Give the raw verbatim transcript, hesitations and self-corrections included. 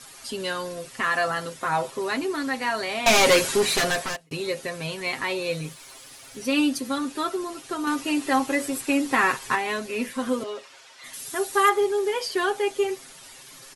tinha um cara lá no palco animando a galera e puxando a quadrilha também, né? Aí ele, gente, vamos todo mundo tomar um quentão pra se esquentar. Aí alguém falou, o padre não deixou ter quentão.